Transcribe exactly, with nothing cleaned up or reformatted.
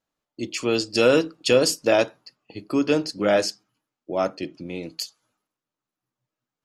It was just that he couldn't grasp what it meant.